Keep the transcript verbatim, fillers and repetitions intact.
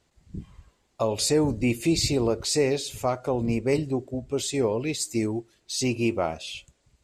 El seu difícil accés fa que el nivell d'ocupació a l'estiu sigui baix.